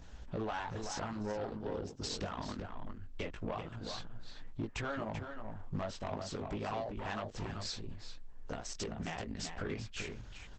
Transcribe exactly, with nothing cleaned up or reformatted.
Alas, unrolled was the stone. It was. Eternal must also be all penalties. Thus did madness preach.